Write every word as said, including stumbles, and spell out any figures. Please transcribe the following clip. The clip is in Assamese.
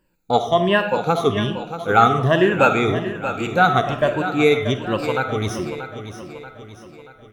অসমীয়া কথাছবি ৰাংঢালীৰ বাবেও গীতা হাতীকাকতিয়ে গীত ৰচনা কৰিছিল।